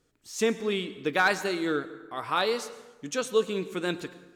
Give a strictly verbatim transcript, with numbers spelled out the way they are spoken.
simply the guys that you're are highest, you're just looking for them to